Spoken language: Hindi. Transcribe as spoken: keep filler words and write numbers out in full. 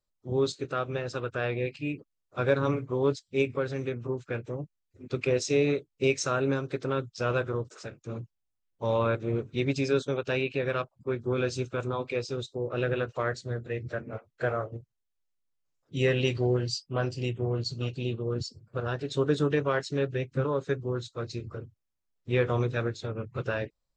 वो उस किताब में ऐसा बताया गया है कि अगर हम रोज एक परसेंट इम्प्रूव करते हो तो कैसे एक साल में हम कितना ज्यादा ग्रो कर सकते हैं। और ये भी चीजें उसमें बताई है कि अगर आपको कोई गोल अचीव करना हो कैसे उसको अलग अलग पार्ट्स में ब्रेक करना करा हो। Yearly goals, monthly goals, weekly goals बना के छोटे छोटे पार्ट्स में ब्रेक करो और फिर गोल्स को अचीव करो। ये एटॉमिक हैबिट्स में बताया